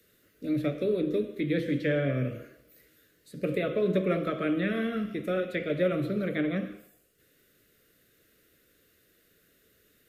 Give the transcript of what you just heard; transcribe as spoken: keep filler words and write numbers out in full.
yang satu untuk video switcher. Seperti apa untuk kelengkapannya, kita cek aja langsung rekan-rekan.